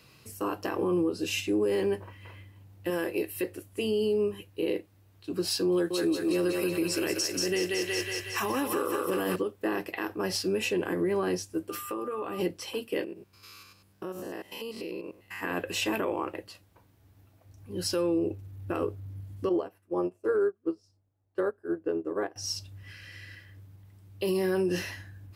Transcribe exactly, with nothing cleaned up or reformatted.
I thought that one was a shoo-in. Uh, it fit the theme. It was similar to the other paintings that I'd submitted. However, when I look back at my submission, I realized that the photo I had taken of that painting had a shadow on it. So about the left one-third was darker than the rest. And